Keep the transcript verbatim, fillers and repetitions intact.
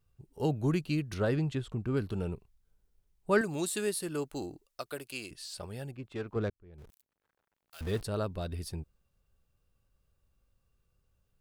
ఓ గుడికి డ్రైవింగ్ చేసుకుంటూ వెళ్తున్నాను, వాళ్ళు మూసివేసే లోపు అక్కడికి సమయానికి చేరుకోలేకపోయాను, అదే చాలా బాధేసింది.